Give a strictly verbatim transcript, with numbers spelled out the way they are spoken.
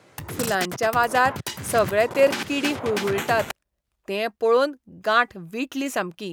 फुलांच्या वाजार सगळेतेर किडी हुळहुळटात तें पळोवन गांठ विटली सामकी.